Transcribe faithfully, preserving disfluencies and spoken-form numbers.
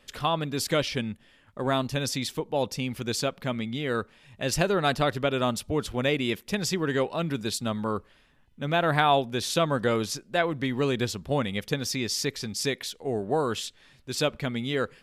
common discussion around Tennessee's football team for this upcoming year. As Heather and I talked about it on Sports one eighty, if Tennessee were to go under this number, no matter how this summer goes, that would be really disappointing. If Tennessee is six and six or worse this upcoming year,